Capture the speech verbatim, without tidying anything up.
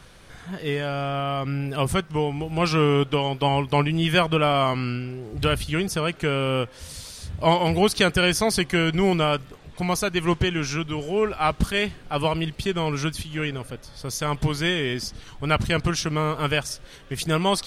Et euh, en fait, bon, moi, je dans dans dans l'univers de la de la figurine, c'est vrai que en, en gros, ce qui est intéressant, c'est que nous, on a commencé à développer le jeu de rôle après avoir mis le pied dans le jeu de figurine. En fait, ça s'est imposé et on a pris un peu le chemin inverse. Mais finalement, ce